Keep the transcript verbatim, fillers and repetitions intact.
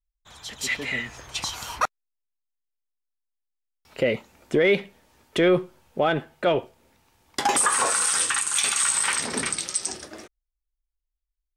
Chickens. Okay, three, two, one, go.